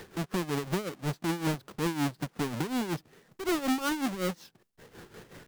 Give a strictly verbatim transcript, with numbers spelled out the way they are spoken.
we figured it did. This thing was closed for days. But it reminds us